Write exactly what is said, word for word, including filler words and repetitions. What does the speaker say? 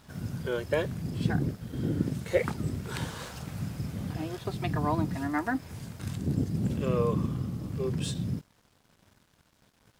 You like that? Sure. Okay. Okay, you were supposed to make a rolling pin, remember? Oh, oops.